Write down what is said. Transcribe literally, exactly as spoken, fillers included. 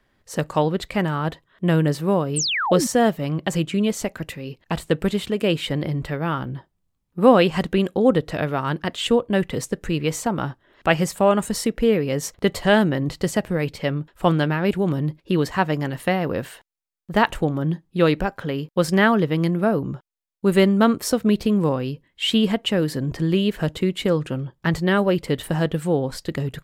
Sir Coleridge Kennard, known as Roy, was serving as a junior secretary at the British legation in Tehran. Roy had been ordered to Iran at short notice the previous summer by his Foreign Office superiors determined to separate him from the married woman he was having an affair with. That woman, Joy Buckley, was now living in Rome. Within months of meeting Roy, she had chosen to leave her two children and now waited for her divorce to go to